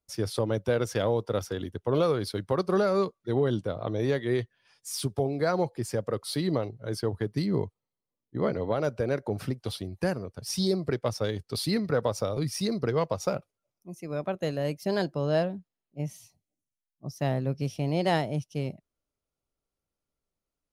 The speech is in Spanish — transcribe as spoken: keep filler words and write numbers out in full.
hacia someterse a otras élites. Por un lado eso, y por otro lado, de vuelta, a medida que supongamos que se aproximan a ese objetivo, y bueno, van a tener conflictos internos. Siempre pasa esto, siempre ha pasado y siempre va a pasar. Sí, porque aparte de la adicción al poder es, o sea, lo que genera es que